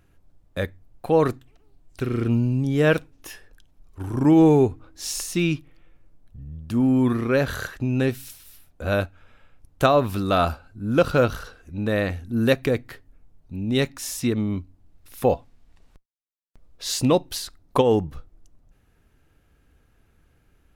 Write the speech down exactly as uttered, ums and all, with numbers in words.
Ekortrniert ro si durechnef tavla luchig ne lekek nexim fo. Snopskolb.